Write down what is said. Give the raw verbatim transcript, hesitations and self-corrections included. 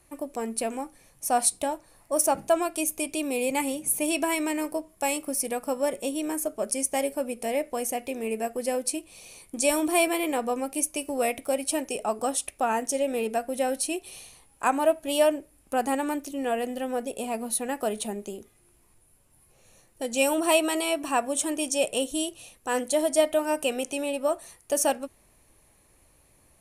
को पंचम षष्ठ और सप्तम किस्तीटी मिलना से भाई मानू खुशीर खबर एही मास पच्चीस तारीख भितर पैसाटी मिलवा जाउछि। जेउ भाई माने नवम किस्ती को वेट करिसेंती अगस्ट पाँच रे मिलवा जाउछि। आमर प्रिय प्रधानमंत्री नरेंद्र मोदी यह घोषणा करिसेंती। तो जेउ भाई माने भाबुछंती जे एही पांच हजार टंका केमिति मिलिबो तो सर्व